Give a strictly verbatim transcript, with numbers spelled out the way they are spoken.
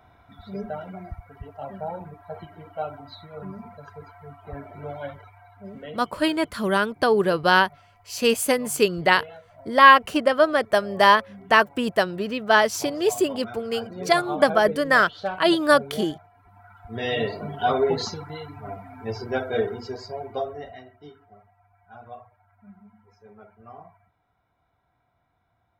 ꯃꯈꯣꯏꯅ ꯊꯧꯔꯥꯡ ꯇꯧꯔꯕ ꯁꯦꯁꯟꯁꯤꯡꯗ ꯂꯥꯛꯈꯤꯗꯕ ꯃꯇꯝꯗ ꯇꯥꯛꯄꯤ ꯇꯝꯕꯤꯔꯤꯕ ꯁꯤꯟꯃꯤꯁꯤꯡꯒꯤ ꯄꯨꯛꯅꯤꯡ ꯆꯪꯗꯕ ꯑꯗꯨꯅ ꯑꯩ ꯉꯛꯈꯤ꯫